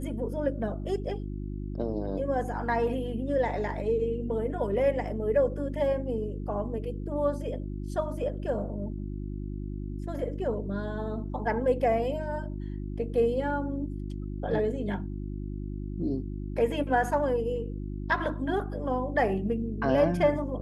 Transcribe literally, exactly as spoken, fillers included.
dịch vụ du lịch nó ít ấy. Ừ. Nhưng mà dạo này thì như lại lại mới nổi lên, lại mới đầu tư thêm thì có mấy cái tour diễn, show diễn kiểu show diễn kiểu mà họ gắn mấy cái cái cái um, gọi là cái gì nhỉ? Ừ. Cái gì mà xong rồi áp lực nước nó đẩy mình à. lên trên